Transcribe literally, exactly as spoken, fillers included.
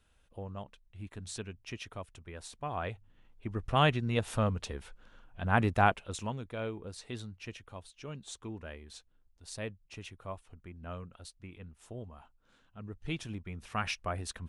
or not he considered Chichikov to be a spy, he replied in the affirmative, and added that, as long ago as his and Chichikov's joint school days, the said Chichikov had been known as the informer, and repeatedly been thrashed by his companions